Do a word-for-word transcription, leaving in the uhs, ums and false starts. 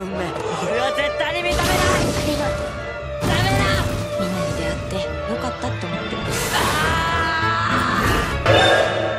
運命、俺は絶対に認めない。ありがとう。ダメだ。みんなに出会ってよかったって思ってる。